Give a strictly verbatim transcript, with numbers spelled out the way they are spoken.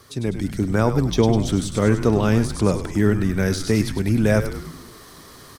Because Melvin Jones, who started the Lions Club here in the United States, when he left,